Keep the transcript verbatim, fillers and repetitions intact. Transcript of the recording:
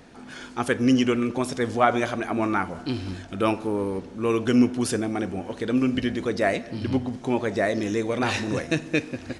en fait nit ñi doon nañ constater voix bi nga xam ne amoon naa ko. donc loolu gën ma poussé nag ma ne bon ok dama doon biti di ko jaay. di bëgg ku ma ko jaay mais léegi war naa ko mun way